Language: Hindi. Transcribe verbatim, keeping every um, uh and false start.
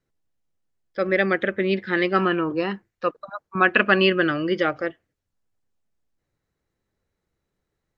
तो अब मेरा मटर पनीर खाने का मन हो गया है, तो अब तो मैं मटर पनीर बनाऊंगी जाकर।